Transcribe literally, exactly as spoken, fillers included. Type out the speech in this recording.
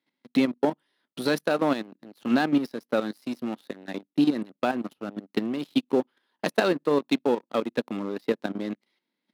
tiempo, pues ha estado en, en tsunamis, ha estado en sismos en Haití, en Nepal, no solamente en México, ha estado en todo tipo, ahorita como lo decía también